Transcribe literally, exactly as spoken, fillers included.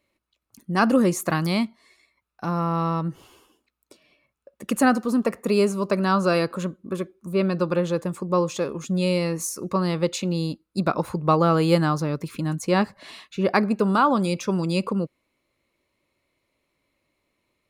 Na druhej strane, uh, keď sa na to pozriem tak triezvo, tak naozaj akože, že vieme dobre, že ten futbal už, už nie je z úplne väčšiny iba o futbale, ale je naozaj o tých financiách. Čiže ak by to malo niečomu, niekomu